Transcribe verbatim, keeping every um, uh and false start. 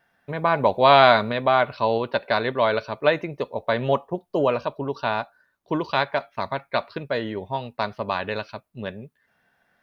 แม่บ้านบอกว่า แม่บ้านเขาจัดการเรียบร้อยแล้วครับ ไล่จิ้งจกออกไปหมดทุกตัวแล้วครับคุณลูกค้า คุณลูกค้ากะ สามารถกลับขึ้นไปอยู่ห้องตามสบายได้แล้วครับ เหมือน